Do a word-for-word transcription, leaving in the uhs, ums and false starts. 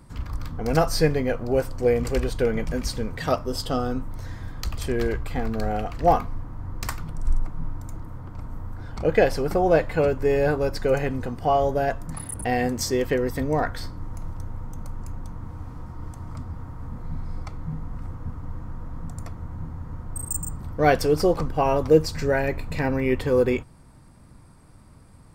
And we're not sending it with blend, we're just doing an instant cut this time to camera one. Okay, so with all that code there, let's go ahead and compile that and see if everything works. Right, so it's all compiled. Let's drag camera utility